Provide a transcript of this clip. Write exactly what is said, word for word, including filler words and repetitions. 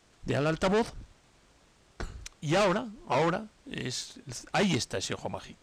de al altavoz, y ahora, ahora, es, ahí está ese ojo mágico.